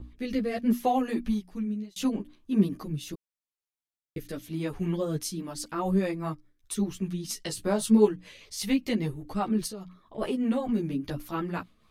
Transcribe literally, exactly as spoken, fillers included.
vil det være den foreløbige kulmination i Minkkommissionen. Efter flere hundrede timers afhøringer, tusindvis af spørgsmål, svigtende hukommelser og enorme mængder fremlagt